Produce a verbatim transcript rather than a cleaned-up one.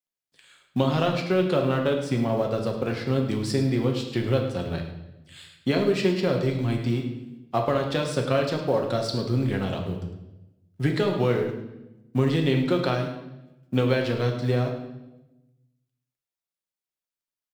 महाराष्ट्र कर्नाटक सीमावादाचा प्रश्न दिवसेंदिवस चिघळत चाललाय. याविषयीची अधिक माहिती आपण आजच्या सकाळच्या पॉडकास्टमधून घेणार आहोत. विका वर्ल्ड म्हणजे नेमकं काय? नव्या जगातल्या